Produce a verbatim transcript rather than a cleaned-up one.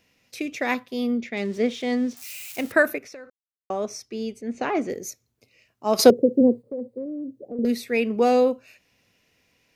two tracking, transitions, and perfect circles, all speeds and sizes. Also picking up cliff leads, a loose rain woe,